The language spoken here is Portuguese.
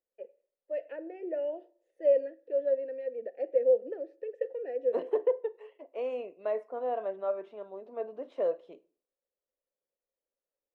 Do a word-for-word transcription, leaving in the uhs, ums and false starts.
Foi a melhor cena que eu já vi na minha vida. É terror? Não, isso tem que ser comédia, velho. Ei, mas quando eu era mais nova, eu tinha muito medo do Chuck.